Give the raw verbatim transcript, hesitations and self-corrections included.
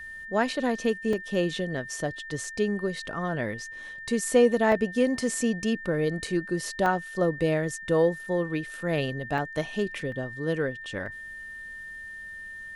Why should I take the occasion of such distinguished honors to say that I begin to see deeper into Gustave Flaubert's doleful refrain about the hatred of literature?